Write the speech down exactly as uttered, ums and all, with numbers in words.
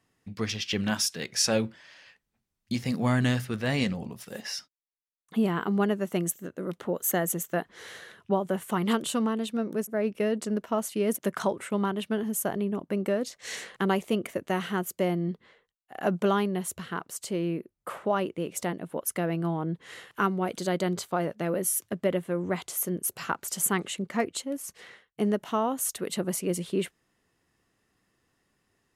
British gymnastics. So you think, where on earth were they in all of this? Yeah, and one of the things that the report says is that while the financial management was very good in the past years, the cultural management has certainly not been good. And I think that there has been a blindness perhaps to quite the extent of what's going on. Anne White did identify that there was a bit of a reticence perhaps to sanction coaches in the past, which obviously is a huge